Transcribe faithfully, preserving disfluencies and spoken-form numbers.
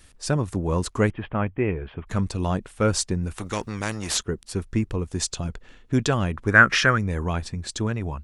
Some of the world's greatest ideas have come to light first in the forgotten manuscripts of people of this type who died without showing their writings to anyone.